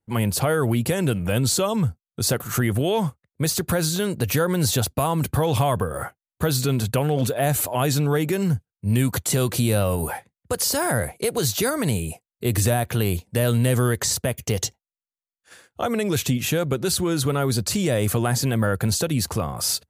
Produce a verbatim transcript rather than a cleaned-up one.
My entire weekend and then some? The Secretary of War? Mister President, the Germans just bombed Pearl Harbor. President Donald F. Eisenreagan? Nuke Tokyo. But sir, it was Germany. Exactly. They'll never expect it. I'm an English teacher, but this was when I was a T A for Latin American Studies class.